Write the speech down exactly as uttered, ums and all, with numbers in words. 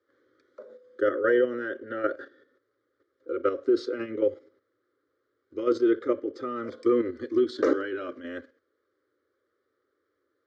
got right on that nut at about this angle, buzzed it a couple times, boom, it loosened right up, man.